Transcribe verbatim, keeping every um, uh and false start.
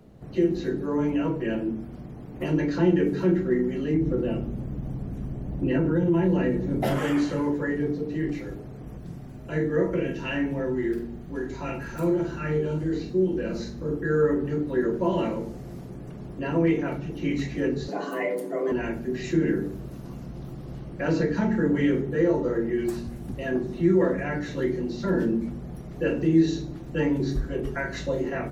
kids are growing up in and the kind of country we leave for them. Never in my life have I been so afraid of the future. I grew up in a time where we were taught how to hide under school desks for fear of nuclear fallout. Now we have to teach kids to hide from an active shooter. As a country, we have failed our youth, and few are actually concerned that these things could actually happen.